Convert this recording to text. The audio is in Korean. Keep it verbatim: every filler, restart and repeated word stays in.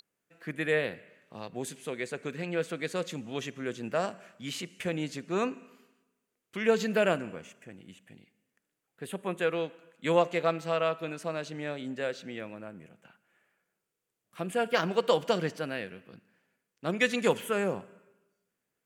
그들의 모습 속에서, 그 행렬 속에서 지금 무엇이 불려진다? 이 시편이 지금 불려진다라는 거예요. 시편이, 이 시편이. 그래서 첫 번째로 여호와께 감사하라, 그는 선하시며 인자하심이 영원하미로다. 감사할 게 아무것도 없다 그랬잖아요, 여러분. 남겨진 게 없어요.